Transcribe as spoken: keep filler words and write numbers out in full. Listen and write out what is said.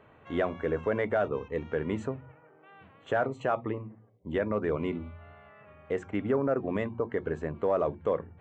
y aunque le fue negado el permiso, Charles Chaplin, yerno de O'Neill, escribió un argumento que presentó al autor,